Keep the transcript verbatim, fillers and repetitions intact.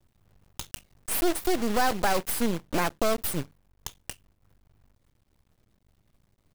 sixty divided by two na thirty.